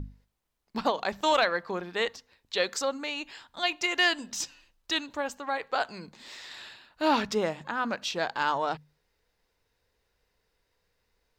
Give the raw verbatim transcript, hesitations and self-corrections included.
Well, I thought I recorded it. Joke's on me. I didn't. Didn't press the right button. Oh dear, amateur hour.